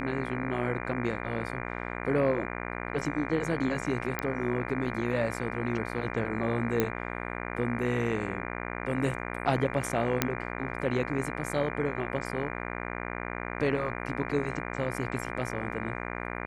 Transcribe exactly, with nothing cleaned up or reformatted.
pienso en no haber cambiado eso. Pero así me interesaría si es que estornudo que me lleve a ese otro universo alterno donde, donde, donde haya pasado lo que me gustaría que hubiese pasado, pero no pasó. Pero tipo que hubiese pasado si es que sí pasó, ¿entendés?